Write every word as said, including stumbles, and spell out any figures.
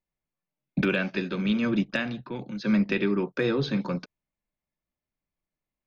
Durante el dominio británico, un cementerio europeo se encontraba en la zona.